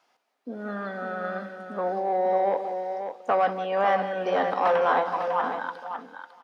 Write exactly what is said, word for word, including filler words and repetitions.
อืมรู้แต่วันนี้แว่นเรียนออนไลน์ทั้งวันอะ